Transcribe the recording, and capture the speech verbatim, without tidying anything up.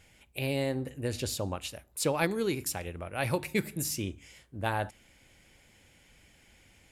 And there's just so much there. So I'm really excited about it. I hope you can see that